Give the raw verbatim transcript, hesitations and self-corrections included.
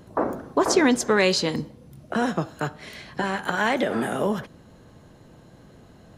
What's your inspiration? Oh, uh, I don't know.